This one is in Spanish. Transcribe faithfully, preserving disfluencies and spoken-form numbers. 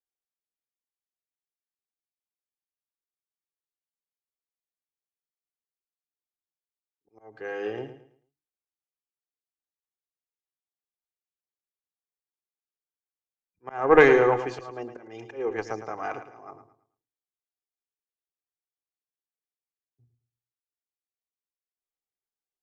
okey. Mano, pero yo no fui solamente a Minca, yo fui a Santa Marta, mano.